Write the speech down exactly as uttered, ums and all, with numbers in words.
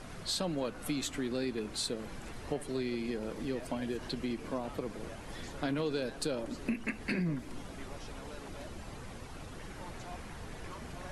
somewhat feast related, so hopefully uh, you'll find it to be profitable. I know that uh,